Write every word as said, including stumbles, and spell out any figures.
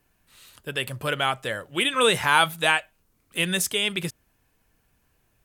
that they can put him out there. We didn't really have that in this game because